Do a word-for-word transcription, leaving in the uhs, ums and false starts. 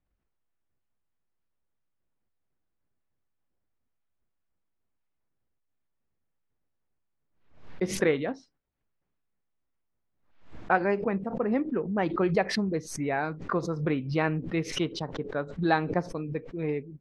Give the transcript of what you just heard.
Estrellas. Haga de cuenta, por ejemplo, Michael Jackson vestía cosas brillantes, que chaquetas blancas con de- eh,